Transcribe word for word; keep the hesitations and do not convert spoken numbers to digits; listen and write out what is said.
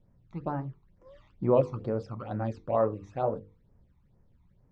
Goodbye. You also give us a nice barley salad.